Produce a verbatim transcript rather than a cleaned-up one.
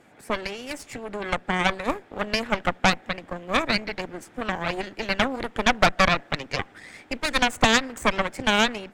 So லேயஸ் சூடு உள்ள பால் ஒன்னே ஹால் கப் ஆட் பண்ணிக்கோங்க. ரெண்டு டேபிள் ஸ்பூன் ஆயில் இல்லைன்னா உருக்குன்னா பட்டர் ஆட் பண்ணிக்கலாம். இப்போ இதை நான் ஸ்டாண்ட் மிக்சரில் வச்சு நான்